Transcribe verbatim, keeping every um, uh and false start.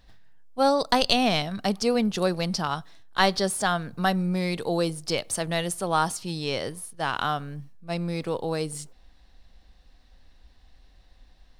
Well, I am. I do enjoy winter. I just um my mood always dips. I've noticed the last few years that um my mood will always